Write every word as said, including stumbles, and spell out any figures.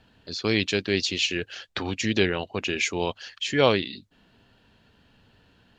所以这对其实独居的人或者说需要